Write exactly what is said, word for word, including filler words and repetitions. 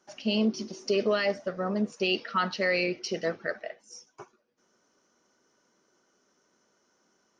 came to destabilize the Roman state contrary to their purpose.